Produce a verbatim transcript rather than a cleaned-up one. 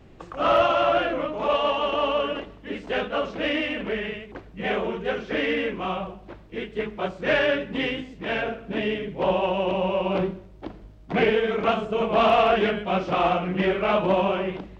Ай, рукой, и все должны мы неудержимо идти в последний смертный бой. Мы раздуваем пожар мировой,